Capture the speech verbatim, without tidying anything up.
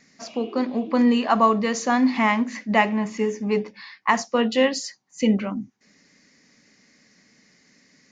spoken openly about their son Hank's diagnosis with Asperger's syndrome.